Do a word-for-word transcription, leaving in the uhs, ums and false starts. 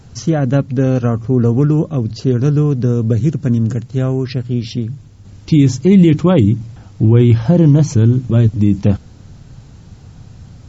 سیادت د راټولولو او څېړلو د بهیر په نیمګړتیاو شخي شي. ټي اس ایلیټ وایي وایي هر نسل باید د